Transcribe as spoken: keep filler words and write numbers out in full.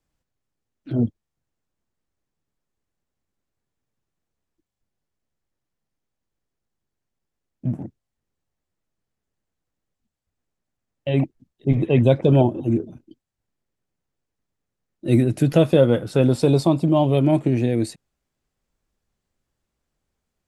Ouais. Ex- ex- Exactement. Ex- Tout à fait. Ouais. C'est le, c'est le sentiment vraiment que j'ai aussi.